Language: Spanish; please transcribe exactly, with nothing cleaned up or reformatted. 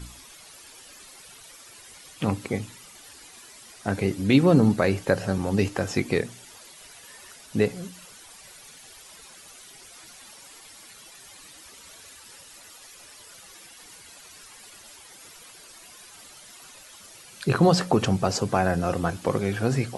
Ok. Ok. Vivo en un país tercermundista, así que... De... ¿Y cómo se escucha un paso paranormal? Porque yo sí